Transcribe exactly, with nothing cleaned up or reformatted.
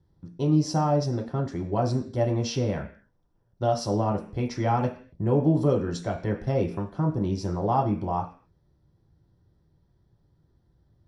of any size in the country wasn't getting a share. Thus, a lot of patriotic, noble voters got their pay from companies in the lobby block.